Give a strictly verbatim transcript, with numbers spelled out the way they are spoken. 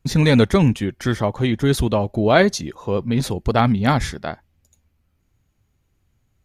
同性恋的证据至少可以追溯到古埃及和美索不达米亚时代。